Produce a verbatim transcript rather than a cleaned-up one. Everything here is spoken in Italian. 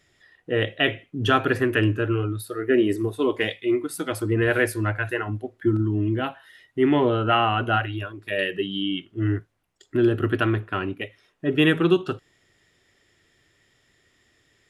eh, è già presente all'interno del nostro organismo, solo che in questo caso viene resa una catena un po' più lunga, in modo da dargli anche degli, mh, delle proprietà meccaniche. E viene prodotto